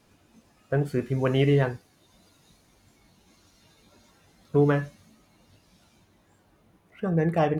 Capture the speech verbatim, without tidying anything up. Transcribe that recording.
หนังสือพิมพ์วันนี้หรือยังรู้ไหมเรื่องนั้นกลายเป็น